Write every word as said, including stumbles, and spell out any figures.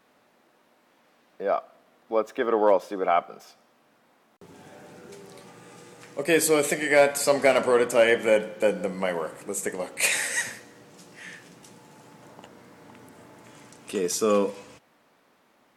Yeah, let's give it a whirl, see what happens. Okay, so I think I got some kind of prototype that, that, that might work. Let's take a look. Okay, so